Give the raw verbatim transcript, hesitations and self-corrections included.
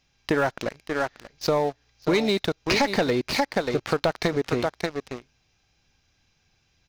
directly. Directly. So, so we need to calculate, calculate the productivity. productivity.